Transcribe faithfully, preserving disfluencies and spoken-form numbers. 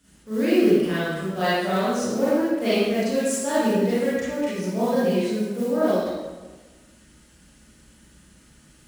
Really, Count, replied Franz, one would think that you had studied the different tortures of all the nations of the world.